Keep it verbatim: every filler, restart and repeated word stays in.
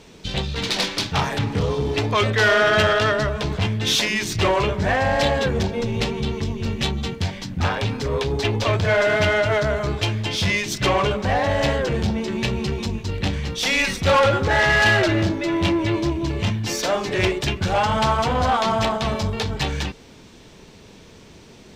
I know a girl, she's gonna marry me. I know a girl, she's gonna marry me. She's gonna marry me someday to come.